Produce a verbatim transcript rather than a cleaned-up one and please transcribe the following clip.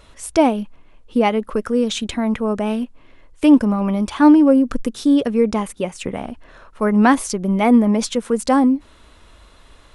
"Stay," he added quickly as she turned to obey. "Think a moment and tell me where you put the key of your desk yesterday, for it must have been then the mischief was done."